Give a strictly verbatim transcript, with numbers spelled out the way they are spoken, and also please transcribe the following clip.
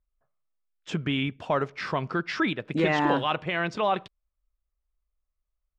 to be part of trunk or treat at the kids' yeah. school. A lot of parents and a lot of